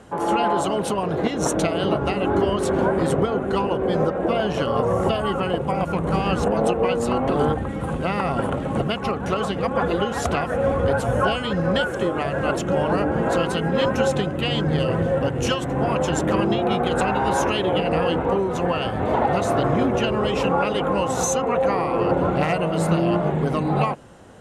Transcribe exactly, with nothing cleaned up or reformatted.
The threat is also on his tail, and that, of course, is Will Gollop in the Peugeot. A very, very powerful car sponsored by Silkaloo. Now, the Metro closing up on the loose stuff. It's very nifty round Nuts Corner, so it's an interesting game here. But just watch as Carnegie gets onto the straight again, how he pulls away. That's the new generation Rallycross supercar ahead of us there with a lot.